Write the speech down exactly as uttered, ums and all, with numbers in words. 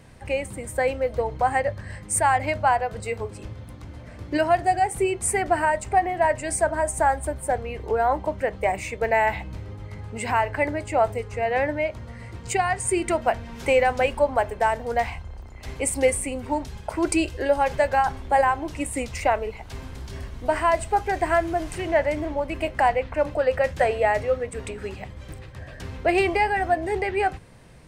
के सिसई में दोपहर साढ़े बारह बजे होगी। लोहरदगा सीट से भाजपा ने राज्यसभा सांसद समीर उरांव को प्रत्याशी बनाया है। झारखंड में चौथे चरण में चार सीटों पर तेरह मई को मतदान होना है। इसमें सिंहभूम, खूंटी, लोहरदगा, पलामू की सीट शामिल है। भाजपा प्रधानमंत्री नरेंद्र मोदी के कार्यक्रम को लेकर तैयारियों में जुटी हुई है। वहीं इंडिया गठबंधन ने भी